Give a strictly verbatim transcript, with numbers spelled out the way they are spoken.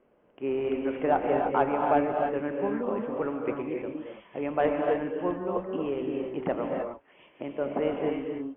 que nos queda, había un barecito en el pueblo, es un pueblo muy pequeñito, había un barecito en el pueblo y, el, y cerró. Entonces, el,